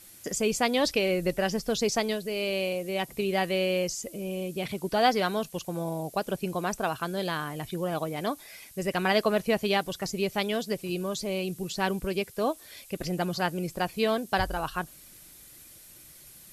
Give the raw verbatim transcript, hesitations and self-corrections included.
Seis años que detrás de estos seis años de, de actividades eh, ya ejecutadas llevamos pues como cuatro o cinco más trabajando en la, en la figura de Goya, ¿no? Desde Cámara de Comercio hace ya pues casi diez años decidimos eh, impulsar un proyecto que presentamos a la Administración para trabajar